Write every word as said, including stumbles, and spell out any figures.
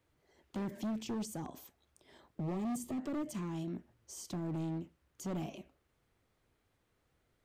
their future self, one step at a time, starting today.